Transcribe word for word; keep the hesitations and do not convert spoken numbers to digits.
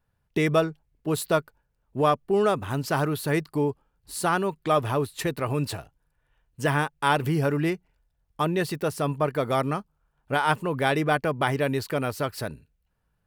Table, पुस्तक वा पूर्ण भान्साहरूसहितको सानो क्लबहाउस क्षेत्र हुन्छ जहाँ आरभीहरूले अन्यसित सम्पर्क गर्न र आफ्नो गाडीबाट बाहिर निस्कन सक्छन्।